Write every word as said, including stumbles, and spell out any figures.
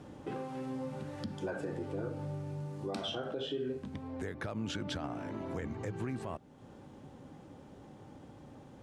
לצאת איתו, ועכשיו תשאיר לי. There comes a time when every father